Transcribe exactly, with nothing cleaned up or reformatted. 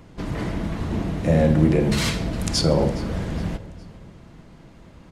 And we didn't. So